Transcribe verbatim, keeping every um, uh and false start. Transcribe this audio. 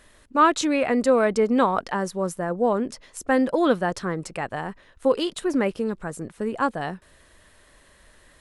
Marjorie and Dora did not, as was their wont, spend all of their time together, for each was making a present for the other.